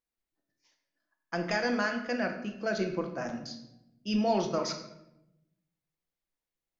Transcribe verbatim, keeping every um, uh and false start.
Encara manquen articles importants, i molts dels